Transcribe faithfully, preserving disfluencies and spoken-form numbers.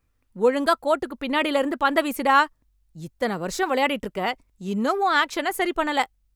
ஒழுங்கா கோட்டுக்கு பின்னாடில இருந்து பந்த வீசுடா. இத்தன வருஷம் விளையாடிட்டு இருக்க, இன்னும் உன் ஆக்ஷன சரி பண்ணல.